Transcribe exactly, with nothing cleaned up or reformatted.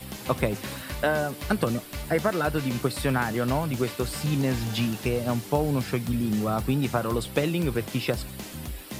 Okay. Ehm, Antonio, hai parlato di un questionario, no, di questo SINESG che è un po' uno scioglilingua, quindi farò lo spelling per chi ci as